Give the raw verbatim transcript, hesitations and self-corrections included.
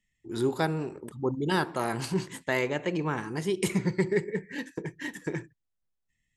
Zoo kan kebun binatang. Tega teh gimana sih?